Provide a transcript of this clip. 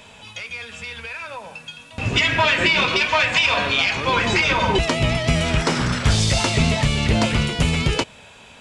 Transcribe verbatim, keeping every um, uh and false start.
En el Silverado. Tiempo vencido, tiempo vencido, tiempo vencido.